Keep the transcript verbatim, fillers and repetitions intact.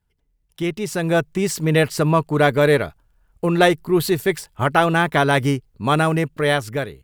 केटीसँग तिस मिनेटसम्म कुरा गरेर उनलाई क्रुसिफिक्स हटाउनाका लागि मनाउने प्रयास गरे।